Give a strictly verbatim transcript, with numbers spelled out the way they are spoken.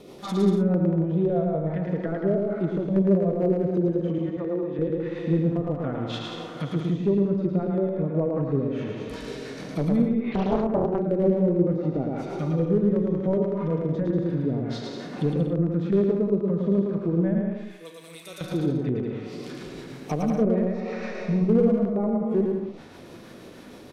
l'una biologia meccanica carica e sottomettere la quale questa dell'insulina da O N G nel duemilaquattordici, la sostituzione universitaria e la Global Presidential. Avui parliamo per prendere l'università, amb l'ajuda i el suport del Consell d'Estudiants i amb la representació de totes les persones que formem la comunitat estudiantil. Abans de res, voldria lamentar un fet